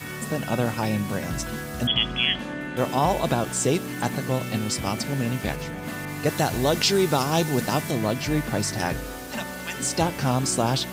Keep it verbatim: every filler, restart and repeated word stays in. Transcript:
than other high-end brands, and they're all about safe, ethical, and responsible manufacturing. Get that luxury vibe without the luxury price tag. Head up to quince dot com slash